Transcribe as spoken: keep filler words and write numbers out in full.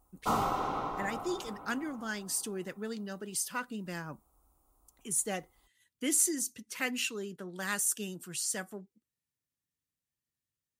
And I think an underlying story that really nobody's talking about is that this is potentially the last game for several